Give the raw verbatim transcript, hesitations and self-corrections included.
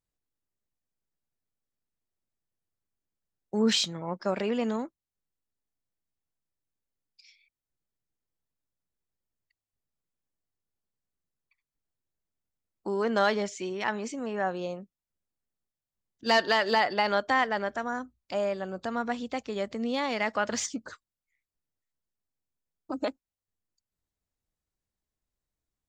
Uy, no, qué horrible, ¿no? Uy, no, yo sí, a mí sí me iba bien. La, la, la, la nota, la nota más, eh, la nota más bajita que yo tenía era cuatro punto cinco.